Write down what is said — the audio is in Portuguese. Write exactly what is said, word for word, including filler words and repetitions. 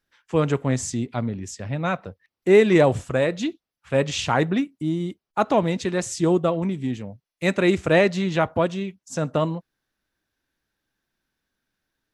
Foi onde eu conheci a Melissa e a Renata. Ele é o Fred, Fred Scheible, e atualmente ele é C E O da Univision. Entra aí, Fred, já pode ir sentando